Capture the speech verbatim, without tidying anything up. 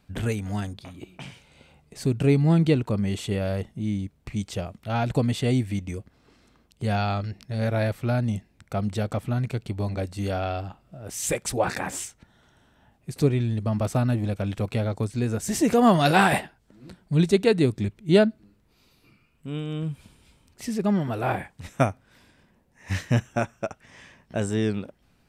Dre Mwangi. So Dre Mwangi alikuwa ameshare hii picha, ah, alikuwa ameshare hii video ya uh, raya fulani kamjaka fulani kakibonga juu ya uh, sex workers. Story ilinibamba sana vile kalitokea kakosileza sisi kama malaya. Mlichekia je clip Ian? Mm. Sisi kama malaya. As in